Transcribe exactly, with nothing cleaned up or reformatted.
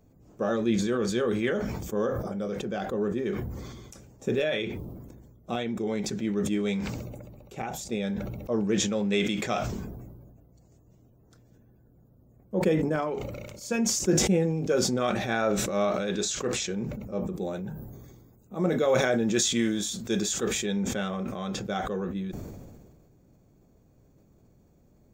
Briarleaf zero zero here for another tobacco review. Today, I'm going to be reviewing Capstan Original Navy Cut. Okay, now, since the tin does not have uh, a description of the blend, I'm going to go ahead and just use the description found on Tobacco Reviews.